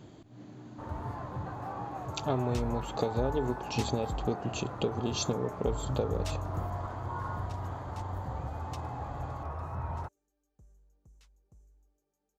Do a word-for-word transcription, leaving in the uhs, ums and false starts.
А мы ему сказали выключить, значит выключить, то в личный вопрос задавать.